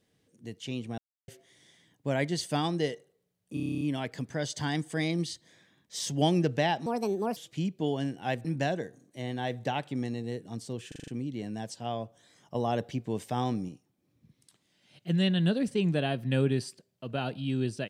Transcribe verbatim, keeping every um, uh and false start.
that changed my life. But I just found that, you know, I compressed time frames, swung the bat more than most people, and I've been better. And I've documented it on social media, and that's how a lot of people have found me. And then another thing that I've noticed about you is that